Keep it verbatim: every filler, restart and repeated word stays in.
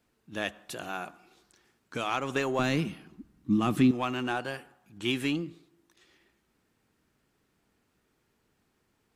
that uh, go out of their way, loving one another, giving.